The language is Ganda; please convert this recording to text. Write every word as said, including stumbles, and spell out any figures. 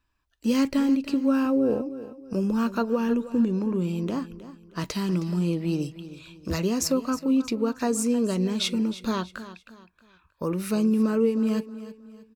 lyatandikibwawo mu mwaka gwa lukumi mu lwenda ataano mu ebiri nga lyasooka kuyitibwa Kazinga National Park oluvannyuma lw'emyaka